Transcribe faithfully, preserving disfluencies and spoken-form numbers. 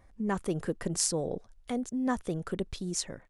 Nothing could console, and nothing could appease her.